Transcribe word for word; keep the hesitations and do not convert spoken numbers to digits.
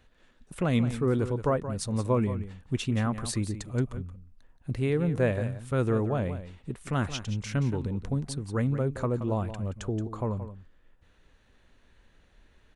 The flame threw a little brightness on the volume, which he now proceeded to open, and here and there, further away, it flashed and trembled in points of rainbow-coloured light on a tall column.